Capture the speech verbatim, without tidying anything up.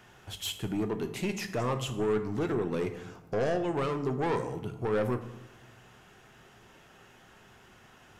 to be able to teach God's Word literally all around the world, wherever